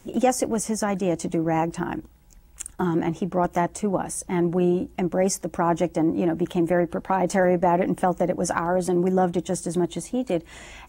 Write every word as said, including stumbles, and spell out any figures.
Yes, it was his idea to do ragtime. Um, and he brought that to us, and we embraced the project and, you know, became very proprietary about it and felt that it was ours, and we loved it just as much as he did.